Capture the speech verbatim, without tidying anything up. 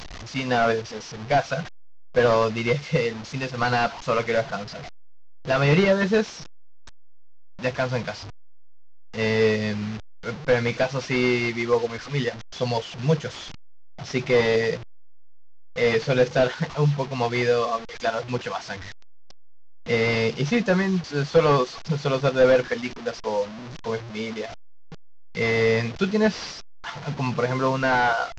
oficina, a veces en casa, pero diría que el fin de semana solo quiero descansar. La mayoría de veces descanso en casa. Eh, pero en mi caso sí vivo con mi familia, somos muchos, así que eh, suele estar un poco movido, aunque claro, es mucho más sangre. Eh, y sí, también suelo, suelo ser de ver películas con, con mi familia. Eh, ¿Tú tienes como por ejemplo una